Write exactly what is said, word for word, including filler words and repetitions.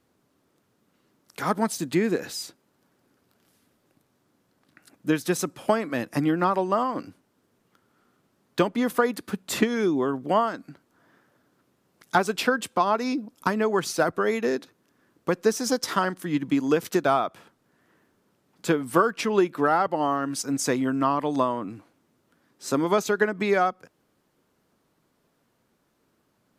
God wants to do this. There's disappointment, and you're not alone. Don't be afraid to put two or one. As a church body, I know we're separated, but this is a time for you to be lifted up, to virtually grab arms and say, you're not alone. Some of us are going to be up